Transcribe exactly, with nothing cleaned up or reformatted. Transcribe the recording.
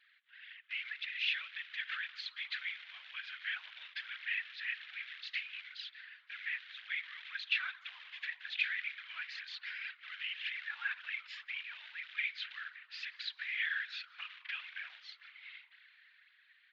The images showed the difference between what was available to the men's and women's teams. The men's weight room was chock full of fitness training devices. For the female athletes, the only weights were six pairs of dumbbells.